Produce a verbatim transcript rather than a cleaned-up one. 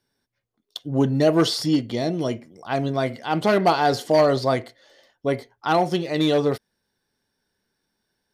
would never see again. Like, I mean, like, I'm talking about as far as like, like, I don't think any other